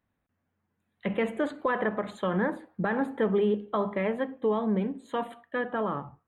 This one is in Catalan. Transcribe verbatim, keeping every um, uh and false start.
Aquestes quatre persones van establir el que és actualment Softcatalà.